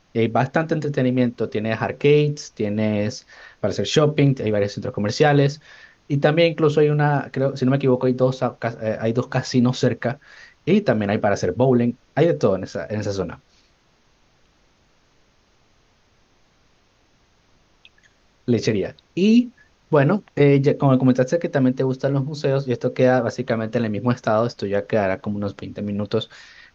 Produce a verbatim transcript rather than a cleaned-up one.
Y hay bastante entretenimiento. Tienes arcades, tienes para hacer shopping, hay varios centros comerciales. Y también incluso hay una, creo, si no me equivoco, hay dos, a- ca- eh, hay dos casinos cerca. Y también hay para hacer bowling. Hay de todo en esa, en esa zona. Lechería. Y bueno, eh, ya- como comentaste que también te gustan los museos, y esto queda básicamente en el mismo estado, esto ya quedará como unos veinte minutos.